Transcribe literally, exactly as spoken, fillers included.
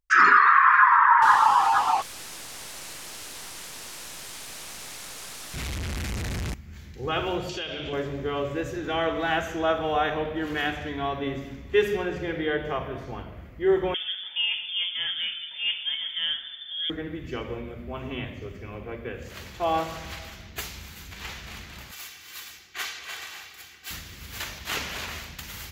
Level seven, boys and girls. This is our last level. I hope you're mastering all these. This one is going to be our toughest one. You're going We're going to be juggling with one hand, so it's going to look like this. Toss.